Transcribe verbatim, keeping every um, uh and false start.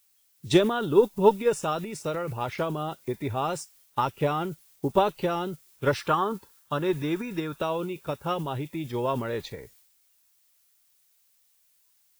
જેમાં લોકભોગ્ય સાદી સરળ ભાષામાં ઇતિહાસ, આખ્યાન, ઉપાખ્યાન, દ્રષ્ટાંત અને દેવી દેવતાઓની કથા માહિતી જોવા મળે છે.